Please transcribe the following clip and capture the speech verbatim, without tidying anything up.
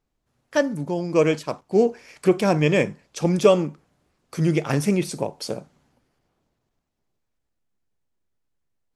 약간 무거운 거를 잡고 그렇게 하면은 점점 근육이 안 생길 수가 없어요.